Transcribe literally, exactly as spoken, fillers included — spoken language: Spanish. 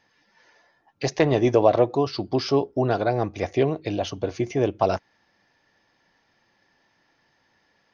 Este añadido barroco supuso una gran ampliación en la superficie del palacio.